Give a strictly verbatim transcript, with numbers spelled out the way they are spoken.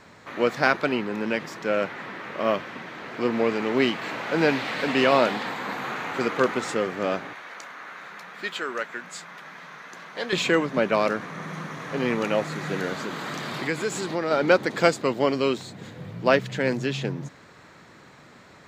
what's happening in the next uh, uh, little more than a week, and then and beyond, for the purpose of uh, future records, and to share with my daughter and anyone else who's interested. Because this is when I'm at the cusp of one of those life transitions.